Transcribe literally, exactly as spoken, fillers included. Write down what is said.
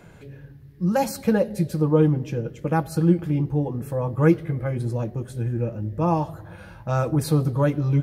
Less connected to the Roman Church, but absolutely important for our great composers like Buxtehude and Bach, uh, with some of the great